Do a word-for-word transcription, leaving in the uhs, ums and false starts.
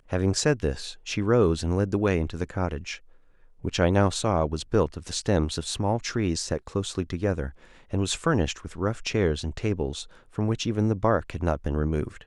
Having said this, she rose and led the way into the cottage, which I now saw was built of the stems of small trees set closely together, and was furnished with rough chairs and tables from which even the bark had not been removed.